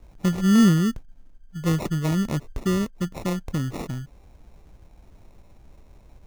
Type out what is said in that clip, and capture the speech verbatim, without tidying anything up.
His mood was one of pure exaltation.